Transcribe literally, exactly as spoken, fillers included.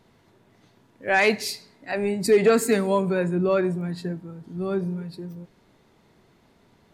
Right? I mean, so you just say in one verse, the Lord is my shepherd. The Lord is my shepherd.